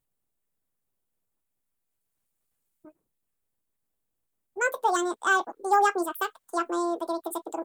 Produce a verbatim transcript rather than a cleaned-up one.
Mantıklı yani, eğer bir yol yapmayacaksak, yapmayı da gerektirecek bir durum